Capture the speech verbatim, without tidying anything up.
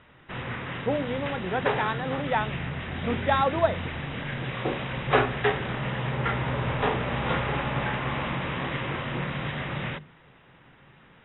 พรุ่งนี้มันมาถึงราชการนะรู้หรือยังหยุดยาวด้วย